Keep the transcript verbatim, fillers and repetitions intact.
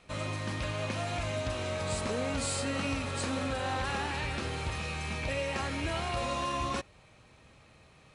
Stay safe tonight.